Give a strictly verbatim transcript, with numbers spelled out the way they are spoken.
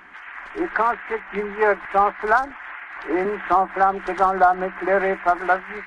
Et quand cette lumière s'enflamme, et elle s'enflamme que dans l'âme éclairée par la vue